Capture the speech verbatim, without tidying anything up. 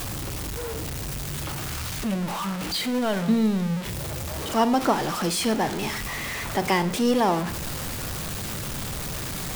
เป็นความเชื่ออืมเพราะเมื่อก่อนเราเคยเชื่อแบบเนี้ยแต่การที่เรา